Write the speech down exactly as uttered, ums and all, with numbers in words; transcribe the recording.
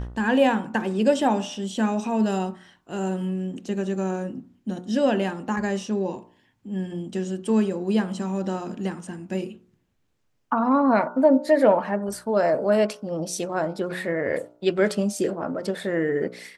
打两打一个小时消耗的，嗯，这个这个能热量大概是我，嗯，就是做有氧消耗的两三倍。啊，那这种还不错哎，我也挺喜欢，就是也不是挺喜欢吧，就是